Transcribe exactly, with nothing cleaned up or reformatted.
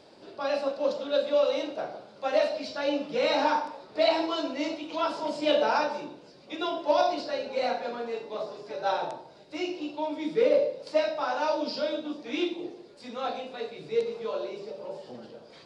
Parece uma postura violenta. Parece que está em guerra permanente com a sociedade. E não pode estar em guerra permanente com a sociedade. Tem que conviver, separar o joio do trigo. Senão a gente vai viver de violência profunda.